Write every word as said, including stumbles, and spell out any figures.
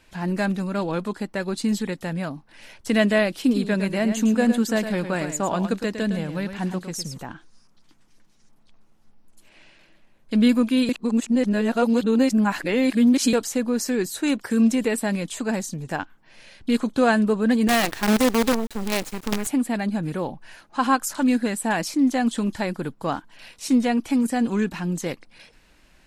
반감 등으로 월북했다고 진술했다며 지난달 킹 이병에 대한 중간 조사 결과에서 언급됐던 내용을 반복했습니다. 미국이 기업 세 곳을 수입 금지 대상에 추가했습니다. 미 국토안보부는 이날 강제 노동을 통해 제품을 생산한 혐의로 화학 섬유 회사 신장 중탈그룹과 신장 탱산 울 방잭,